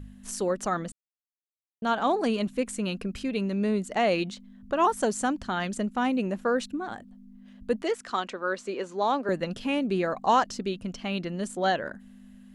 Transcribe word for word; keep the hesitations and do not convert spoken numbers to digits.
sorts our mistakes, not only in fixing and computing the moon's age, but also sometimes in finding the first month. But this controversy is longer than can be or ought to be contained in this letter.